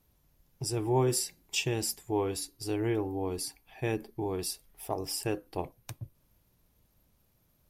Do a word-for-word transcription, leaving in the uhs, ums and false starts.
The voice, chest voice, the real voice, head voice, falsetto.